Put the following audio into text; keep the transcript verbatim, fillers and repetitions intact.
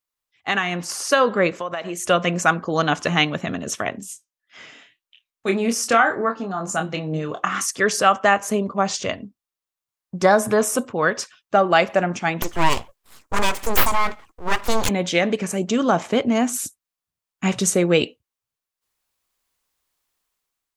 And I am so grateful that he still thinks I'm cool enough to hang with him and his friends. When you start working on something new, ask yourself that same question. Does this support the life that I'm trying to create? When I've considered working in a gym, because I do love fitness, I have to say, wait,